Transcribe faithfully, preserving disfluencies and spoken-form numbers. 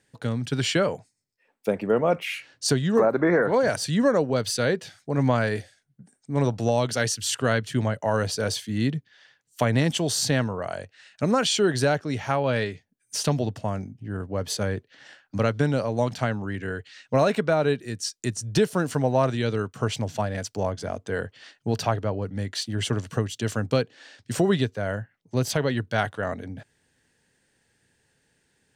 welcome to the show. Thank you very much. So you glad run, to be here. Oh yeah. So you run a website, one of my one of the blogs I subscribe to in my R S S feed, Financial Samurai. And I'm not sure exactly how I stumbled upon your website, but I've been a long-time reader. What I like about it, it's it's different from a lot of the other personal finance blogs out there. We'll talk about what makes your sort of approach different. But before we get there, let's talk about your background and